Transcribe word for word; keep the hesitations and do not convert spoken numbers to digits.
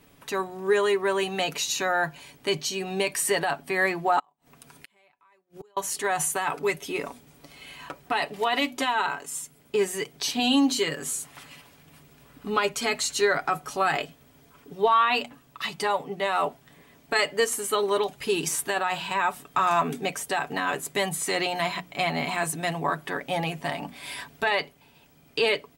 to really, really make sure that you mix it up very well. Okay, I will stress that with you. But what it does is it changes my texture of clay. Why? I don't know. But this is a little piece that I have um, mixed up. Now it's been sitting and it hasn't been worked or anything. But it